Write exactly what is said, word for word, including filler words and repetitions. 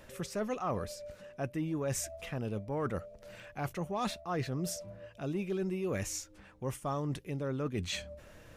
for several hours at the U S Canada border, after what items, illegal in the U S, were found in their luggage.